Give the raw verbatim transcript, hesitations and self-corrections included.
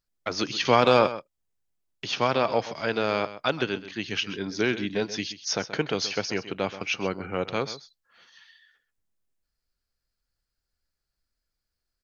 Also ich war da, ich war da auf einer anderen griechischen Insel, die nennt sich Zakynthos. Ich weiß nicht, ob du davon schon mal gehört hast.